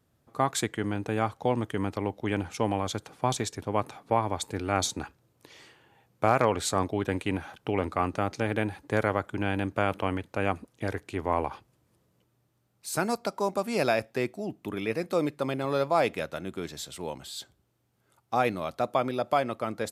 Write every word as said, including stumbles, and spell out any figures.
kaksikymmentä- ja kolmekymmentälukujen suomalaiset fasistit ovat vahvasti läsnä. Pääroolissa on kuitenkin Tulenkantajat-lehden teräväkynäinen päätoimittaja Erkki Vala. Sanottakoonpa vielä, ettei kulttuurilehden toimittaminen ole vaikeata nykyisessä Suomessa. Ainoa tapa, millä painokanteesta